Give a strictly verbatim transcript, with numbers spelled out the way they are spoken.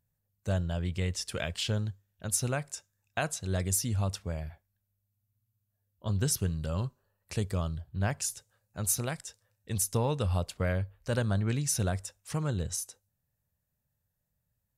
Then navigate to Action and select Add Legacy Hardware. On this window, click on Next and select Install the hardware that I manually select from a list.